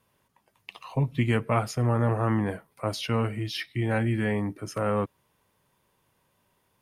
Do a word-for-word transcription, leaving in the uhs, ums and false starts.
خب دیگه بحث منم همینه. پس چرا هیچکی ندیده این پسره رو؟